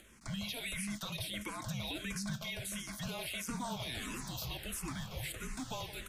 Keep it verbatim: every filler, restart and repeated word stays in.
Mířavý přítančí party Lemix P M C vynáší zabávky letos naposledy až tento pátek